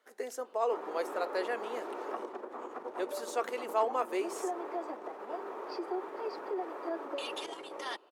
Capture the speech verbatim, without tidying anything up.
que tem em São Paulo, uma estratégia minha. Eu preciso só que ele vá uma vez.